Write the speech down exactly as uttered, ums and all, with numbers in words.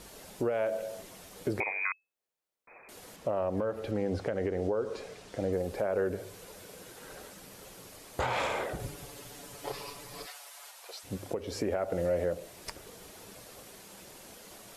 rat is uh, murphed means kind of getting worked, kind of getting tattered. Just what you see happening right here.